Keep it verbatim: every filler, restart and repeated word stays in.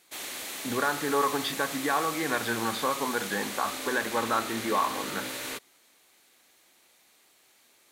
Durante i loro concitati dialoghi emerge una sola convergenza, quella riguardante il dio Amon.